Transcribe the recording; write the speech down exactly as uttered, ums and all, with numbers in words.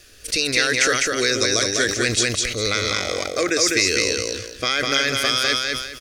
fifteen-yard truck with electric winch plow. Otisfield, five nine five